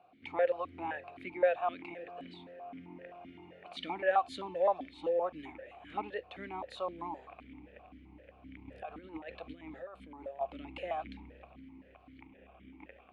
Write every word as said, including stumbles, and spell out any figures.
Try to look back and figure out how it came to this. It started out so normal, so ordinary. How did it turn out so wrong? I'd really like to blame her for it all, but I can't.